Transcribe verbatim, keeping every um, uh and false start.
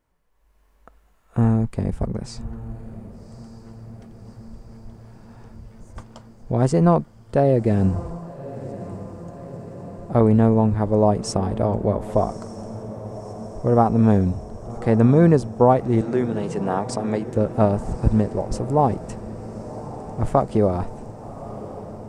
Okay, fuck this. Why is it not day again? Oh, we no longer have a light side. Oh, well, fuck. What about the moon? Okay, the moon is brightly illuminated now because I made the Earth emit lots of light. Oh, fuck you, Earth.